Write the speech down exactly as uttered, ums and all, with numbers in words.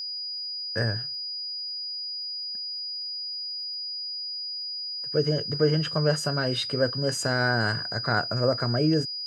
É. Depois, a- depois a gente conversa mais, que vai começar a, ca- a falar com a Maísa.